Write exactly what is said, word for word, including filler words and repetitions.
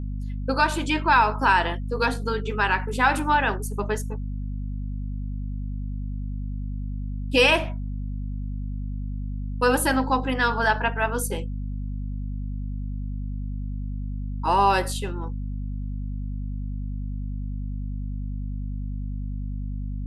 Tu gosta de qual, Clara? Tu gosta do de maracujá ou de morango? Você pode escolher. Quê? Pois você não compre, não. Vou dar pra, pra você. Ótimo.